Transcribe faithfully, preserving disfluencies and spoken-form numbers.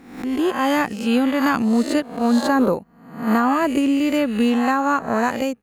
ᱜᱟᱱᱫᱷᱤ ᱟᱭᱟᱜ ᱡᱤᱭᱚᱱ ᱨᱮᱱᱟᱜ ᱢᱩᱪᱟᱹᱫ ᱯᱳᱱ ᱪᱟᱸᱫᱳ ᱱᱟᱣᱟ ᱫᱤᱞᱞᱤ ᱨᱮ ᱵᱤᱲᱞᱟᱣᱟᱜ ᱚᱲᱟᱜ ᱨᱮᱭ